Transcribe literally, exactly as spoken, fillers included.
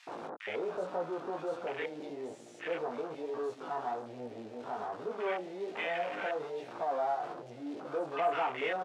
Eita, cadê o dessa gente? Sejam bem-vindos a mais um vídeo no canal. No vídeo de hoje é pra gente falar de, do vazamento